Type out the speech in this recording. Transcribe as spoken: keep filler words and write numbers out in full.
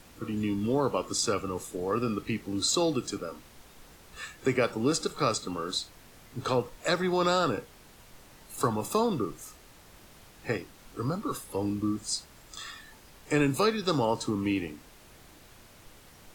but he knew more about the seven oh four than the people who sold it to them. They got the list of customers and called everyone on it from a phone booth. Hey, remember phone booths? And invited them all to a meeting.